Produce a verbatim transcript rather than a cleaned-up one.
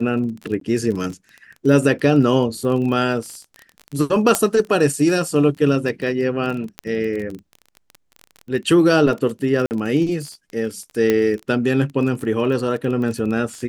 riquísimas. Las de acá no, son más, son bastante parecidas, solo que las de acá llevan eh, lechuga, la tortilla de maíz, este, también les ponen frijoles, ahora que lo mencionas, sí,